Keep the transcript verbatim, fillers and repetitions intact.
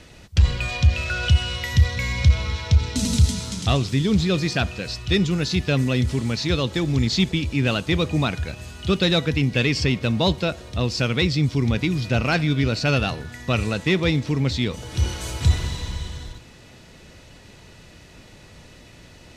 Els dilluns i els dissabtes tens una cita amb la informació del teu municipi i de la teva comarca. Tot allò que t'interessa i t'envolta als serveis informatius de Ràdio Vilassar de Dalt. Per la teva informació.